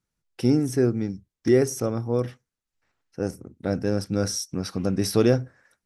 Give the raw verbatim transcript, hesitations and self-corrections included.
quince, dos mil diez a lo mejor. O sea, es- realmente no es, no es, no es con tanta historia.